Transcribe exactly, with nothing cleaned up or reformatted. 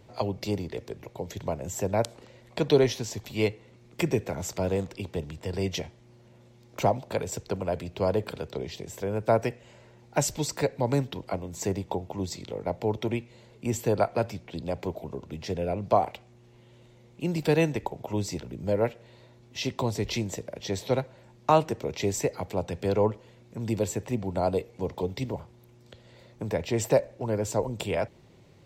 Audierile pentru confirmare în Senat că dorește să fie cât de transparent îi permite legea. Trump, care săptămâna viitoare călătorește în străinătate, a spus că momentul anunțării concluziilor raportului este la latitudinea procurorului general Barr. Indiferent de concluziile lui Mueller și consecințele acestora, alte procese aflate pe rol în diverse tribunale vor continua. Între acestea, unele s-au încheiat